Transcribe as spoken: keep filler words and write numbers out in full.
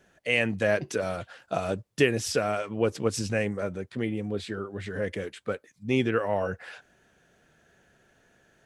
and that uh, uh, Dennis, uh, what's what's his name, uh, the comedian was your was your head coach, but neither are.